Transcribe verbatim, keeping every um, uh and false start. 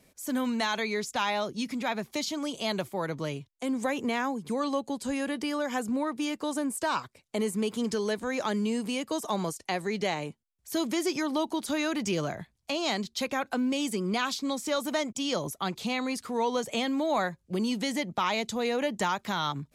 So no matter your style, you can drive efficiently and affordably. And right now, your local Toyota dealer has more vehicles in stock and is making delivery on new vehicles almost every day. So visit your local Toyota dealer and check out amazing national sales event deals on Camrys, Corollas, and more when you visit buy a toyota dot com.